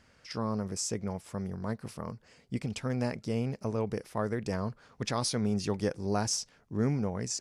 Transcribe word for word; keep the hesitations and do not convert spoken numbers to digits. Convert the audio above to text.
drawn of a signal from your microphone. You can turn that gain a little bit farther down, which also means you'll get less room noise